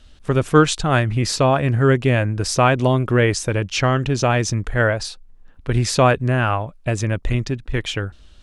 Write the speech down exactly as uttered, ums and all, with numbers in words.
For the first time he saw in her again the sidelong grace that had charmed his eyes in Paris, but he saw it now as in a painted picture.